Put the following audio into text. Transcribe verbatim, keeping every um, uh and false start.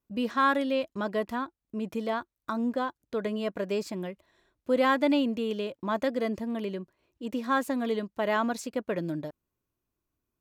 ബിഹാറിലെ മഗധ, മിഥില, അംഗ തുടങ്ങിയ പ്രദേശങ്ങൾ പുരാതന ഇന്ത്യയിലെ മതഗ്രന്ഥങ്ങളിലും ഇതിഹാസങ്ങളിലും പരാമർശിക്കപ്പെടുന്നുണ്ട്.